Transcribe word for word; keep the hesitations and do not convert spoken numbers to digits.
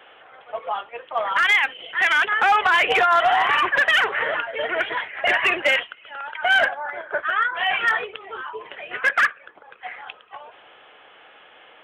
Anna, come on. Oh my god! It's zoomed in.